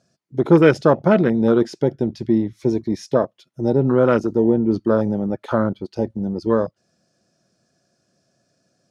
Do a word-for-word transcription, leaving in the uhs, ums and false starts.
Because they stopped paddling, they would expect them to be physically stopped, and they didn't realize that the wind was blowing them and the current was taking them as well.